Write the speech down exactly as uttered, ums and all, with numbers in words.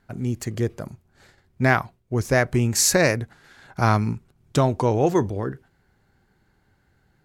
need to get them. Now, with that being said, um, don't go overboard.